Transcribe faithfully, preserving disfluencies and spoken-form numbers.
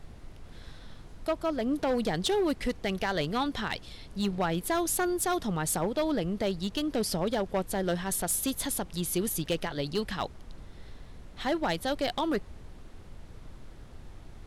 各個領導人將會決定隔離安排，而維州、新州同埋首都領地已經對所有國際旅客實施七十二小時嘅隔離要求。喺維州嘅 Omicron